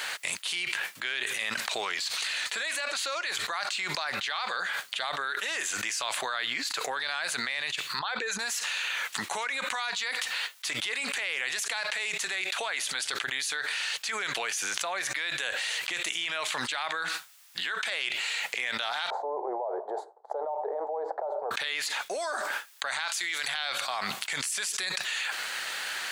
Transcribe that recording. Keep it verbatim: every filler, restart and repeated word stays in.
and keep good employees. Today's episode is brought to you by Jobber. Jobber is the software I use to organize and manage my business, from quoting a project to getting paid. I just got paid today twice, Mister Producer, two invoices. It's always good to get the email from Jobber. You're paid, and uh, absolutely love it. Just send off the invoice, customer pays, or perhaps you even have um, consistent